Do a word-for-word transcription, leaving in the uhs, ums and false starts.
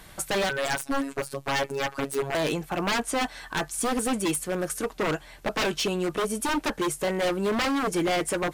Постоянно и основной поступает необходимая информация от всех задействованных структур. По поручению президента пристальное внимание уделяется вопросам